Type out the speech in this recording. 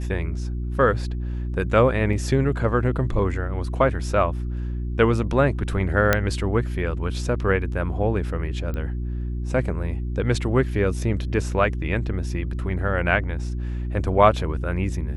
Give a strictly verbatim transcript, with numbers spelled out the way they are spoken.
things. First, that though Annie soon recovered her composure and was quite herself, there was a blank between her and Mister Wickfield which separated them wholly from each other. Secondly, that Mister Wickfield seemed to dislike the intimacy between her and Agnes, and to watch it with uneasiness.